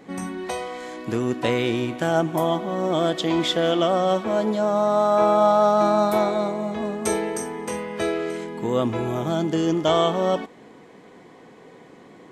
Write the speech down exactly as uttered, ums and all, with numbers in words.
đủ tây ta mò trên sờ lo nhỏ của mùa đơn đó